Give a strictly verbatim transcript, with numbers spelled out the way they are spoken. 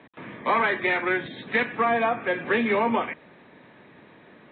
All right, gamblers, step right up and bring your money.